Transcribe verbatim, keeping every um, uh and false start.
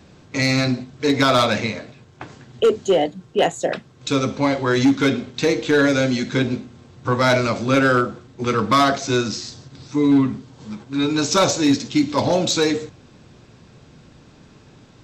and it got out of hand. It did, yes, sir. To the point where you couldn't take care of them, you couldn't provide enough litter, litter boxes, food, the necessities to keep the home safe.